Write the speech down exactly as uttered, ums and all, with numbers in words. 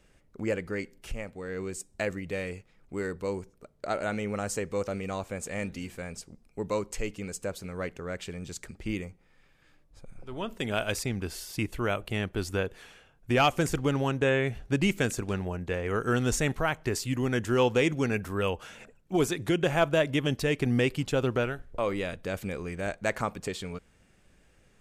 we had a great camp where it was every day. We were both, I, I mean, when I say both, I mean offense and defense. We're both taking the steps in the right direction and just competing. So. The one thing I, I seem to see throughout camp is that the offense would win one day, the defense would win one day, or, or in the same practice, you'd win a drill, they'd win a drill. Was it good to have that give and take and make each other better? Oh, yeah, definitely. That that competition was